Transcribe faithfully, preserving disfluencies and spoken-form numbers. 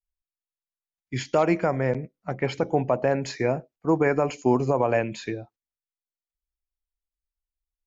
Històricament, aquesta competència prové dels furs de València.